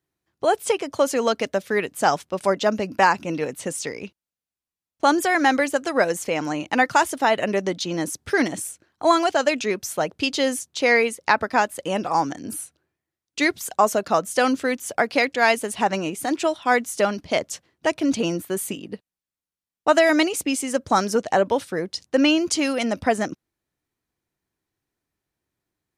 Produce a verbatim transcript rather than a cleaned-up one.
But let's take a closer look at the fruit itself before jumping back into its history. Plums are members of the rose family and are classified under the genus Prunus, along with other drupes like peaches, cherries, apricots, and almonds. Drupes, also called stone fruits, are characterized as having a central hard stone pit that contains the seed. While there are many species of plums with edible fruit, the main two in the present